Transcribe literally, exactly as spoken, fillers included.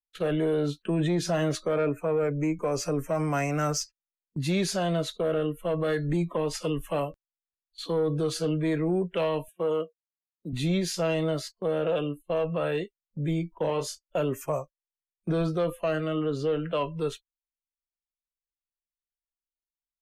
value is two g sine square alpha by b cos alpha minus g sine square alpha by b cos alpha. So this will be root of uh, g sine square alpha by b cos alpha. This is the final result of this